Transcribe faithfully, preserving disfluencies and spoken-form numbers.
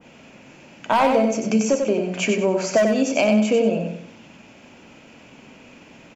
I learned discipline through both studies and training.